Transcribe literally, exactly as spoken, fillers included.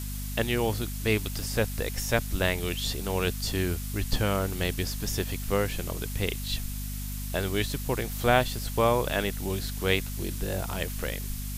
And you'll also be able to set the accept language in order to return maybe a specific version of the page. And we're supporting Flash as well, and it works great with the iframe.